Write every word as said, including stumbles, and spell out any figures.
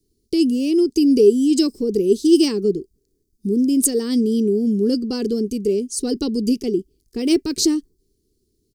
ಹೊಟ್ಟೆಗೇನು ತಿಂದೆ ಈಜೋಕ್ ಹೋದ್ರೆ ಹೀಗೆ ಆಗೋದು. ಮುಂದಿನ್ಸಲ ನೀನು ಮುಳುಗ್ಬಾರ್ದು ಅಂತಿದ್ರೆ ಸ್ವಲ್ಪ ಬುದ್ಧಿ ಕಲಿ, ಕಡೇ ಪಕ್ಷ